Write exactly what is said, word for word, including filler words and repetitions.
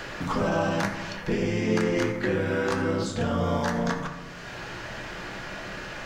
Cry, big girls don't.